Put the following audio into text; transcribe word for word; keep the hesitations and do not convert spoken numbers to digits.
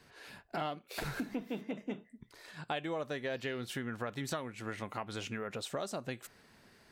Um, I do want to thank uh, Jay Freeman for our theme song, which is original composition you wrote just for us. I think